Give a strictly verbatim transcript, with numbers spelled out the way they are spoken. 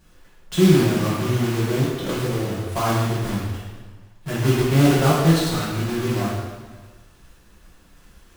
Two men are being the weight of the Lord five hundred men, and he began about this time to do the work.